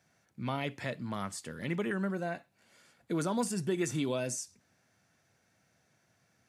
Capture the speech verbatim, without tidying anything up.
My Pet Monster. Anybody remember that? It was almost as big as he was.